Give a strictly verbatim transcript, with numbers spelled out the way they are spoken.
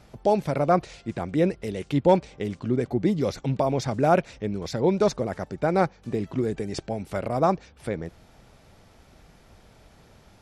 Ponferrada y también el equipo, el Club de Cubillos. Vamos a hablar en unos segundos con la capitana del Club de Tenis Ponferrada, femenino.